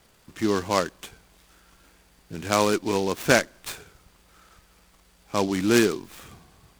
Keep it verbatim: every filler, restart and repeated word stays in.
a pure heart, and how it will affect how we live